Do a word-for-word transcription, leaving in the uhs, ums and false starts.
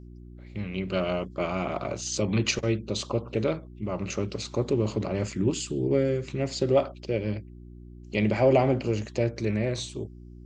يعني بسبميت شوية تاسكات كده، بعمل شوية تاسكات وباخد عليها فلوس، وفي نفس الوقت آه، يعني بحاول أعمل بروجكتات لناس